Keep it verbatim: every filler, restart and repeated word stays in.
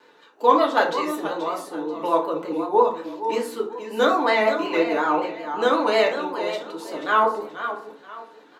Como eu já disse no nosso bloco anterior, isso não é ilegal, não é inconstitucional,